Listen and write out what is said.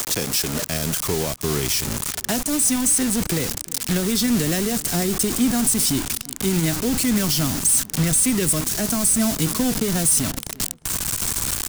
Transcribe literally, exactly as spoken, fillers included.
Attention and cooperation. Attention s'il vous plaît. L'origine de l'alerte a été identifiée. Il n'y a aucune urgence. Merci de votre attention et coopération.